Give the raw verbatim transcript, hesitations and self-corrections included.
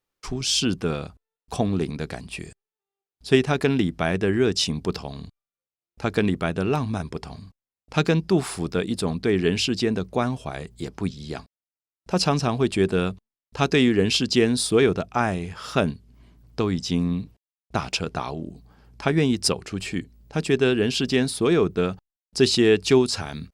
出世的空灵的感觉。所以他跟李白的热情不同，他跟李白的浪漫不同，他跟杜甫的一种对人世间的关怀也不一样。他常常会觉得他对于人世间所有的爱恨都已经大彻大悟，他愿意走出去，他觉得人世间所有的这些纠缠